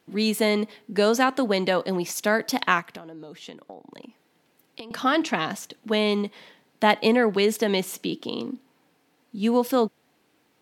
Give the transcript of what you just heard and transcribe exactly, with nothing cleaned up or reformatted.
reason goes out the window and we start to act on emotion only. In contrast, when that inner wisdom is speaking, you will feel